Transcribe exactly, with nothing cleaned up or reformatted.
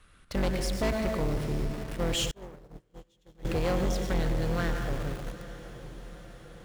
to make a spectacle of you for a story with which to regale his friends and laugh over.